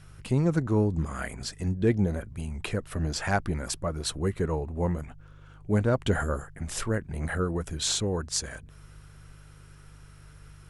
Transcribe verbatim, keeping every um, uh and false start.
The king of the gold mines, indignant at being kept from his happiness by this wicked old woman, went up to her and, threatening her with his sword, said,